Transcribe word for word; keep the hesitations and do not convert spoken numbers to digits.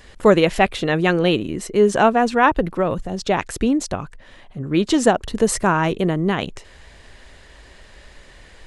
for the affection of young ladies is of as rapid growth as Jack's beanstalk, and reaches up to the sky in a night.